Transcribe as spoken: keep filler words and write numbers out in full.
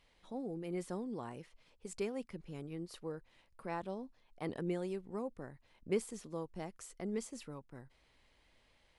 Home in his own life, his daily companions were Cradle and Amelia Roper, Missus Lopex and Missus Roper.